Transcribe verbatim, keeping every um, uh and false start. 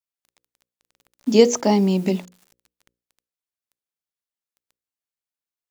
детская мебель